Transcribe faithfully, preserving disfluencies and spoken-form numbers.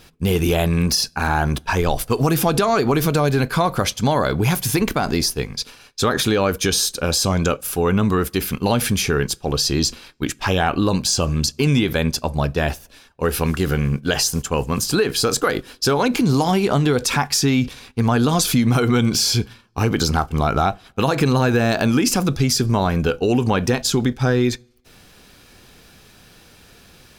near the end and pay off. But what if I die? What if I died in a car crash tomorrow? We have to think about these things. So actually, I've just uh, signed up for a number of different life insurance policies which pay out lump sums in the event of my death, or if I'm given less than twelve months to live. So that's great. So I can lie under a taxi in my last few moments. I hope it doesn't happen like that. But I can lie there and at least have the peace of mind that all of my debts will be paid.